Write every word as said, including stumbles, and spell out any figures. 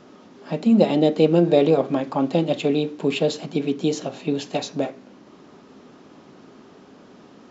I think the entertainment value of my content actually pushes activists a few steps back